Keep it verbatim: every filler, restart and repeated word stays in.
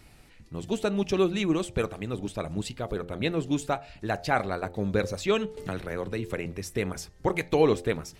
Nos gustan mucho los libros, pero también nos gusta la música, pero también nos gusta la charla, la conversación alrededor de diferentes temas, porque todos los temas